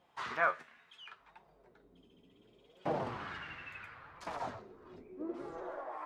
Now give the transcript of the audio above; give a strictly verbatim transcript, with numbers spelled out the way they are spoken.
Get out.